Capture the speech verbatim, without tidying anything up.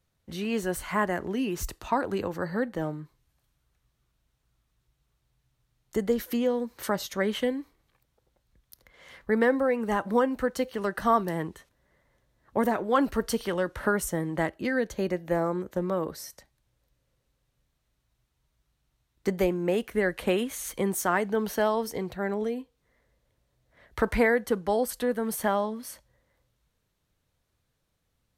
Jesus had at least partly overheard them. Did they feel frustration? Remembering that one particular comment or that one particular person that irritated them the most? Did they make their case inside themselves internally, prepared to bolster themselves?